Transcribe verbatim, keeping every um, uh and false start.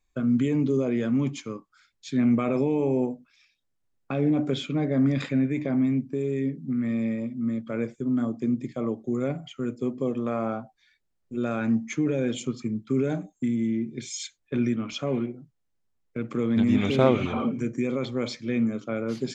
también dudaría mucho. Sin embargo, hay una persona que a mí genéticamente me, me parece una auténtica locura, sobre todo por la, la anchura de su cintura, y es el dinosaurio. El proveniente el dinosaurio. De, de tierras brasileñas. La verdad es